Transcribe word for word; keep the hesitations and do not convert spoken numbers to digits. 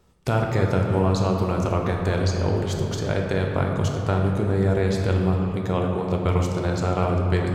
tärkeää, että me ollaan saatu näitä rakenteellisia uudistuksia eteenpäin, koska tämä nykyinen järjestelmä, mikä oli kuntaperusteinen sairaanhoitopiirit